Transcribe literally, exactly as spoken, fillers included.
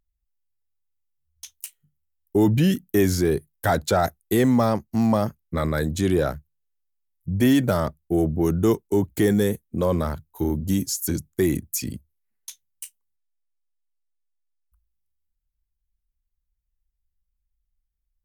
Obi eze kacha ịma mma na Naịjirịa dị na obodo Okene nọ na Kogi steeti.